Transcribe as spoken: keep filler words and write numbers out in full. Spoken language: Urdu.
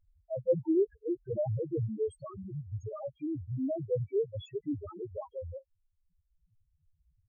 ایسا دیکھ ایک طرح ہے جو ہندوستان میں گجرات کی دنیا کر کے مشرقی جانے جاتا ہے